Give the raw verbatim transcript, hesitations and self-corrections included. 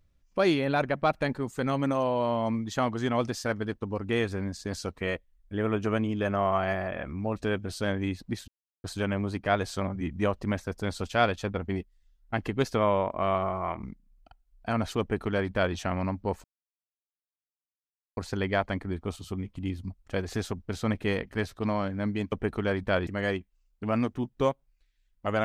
Poi è in larga parte anche un fenomeno, diciamo così, una volta si sarebbe detto borghese, nel senso che a livello giovanile, no, eh, molte delle persone di, di questo genere musicale sono di, di ottima estrazione sociale, eccetera, quindi anche questo uh, è una sua peculiarità, diciamo, non può forse legata anche al discorso sul nichilismo, cioè nel senso persone che crescono in ambienti peculiarità, magari vanno tutto, ma veramente